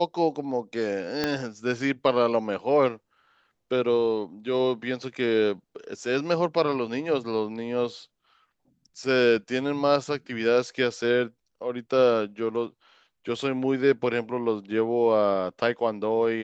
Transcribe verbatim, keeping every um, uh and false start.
poco como que, eh, es decir, para lo mejor, pero yo pienso que es es mejor para los niños. Los niños se tienen más actividades que hacer. Ahorita yo los, yo soy muy de, por ejemplo, los llevo a Taekwondo y